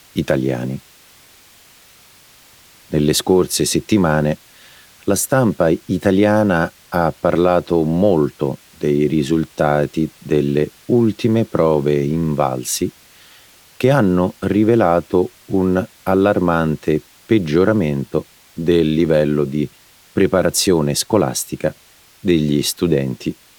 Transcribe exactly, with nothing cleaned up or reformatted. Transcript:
italiani. Nelle scorse settimane la stampa italiana ha parlato molto dei risultati delle ultime prove Invalsi che hanno rivelato un allarmante peggioramento del livello di preparazione scolastica degli studenti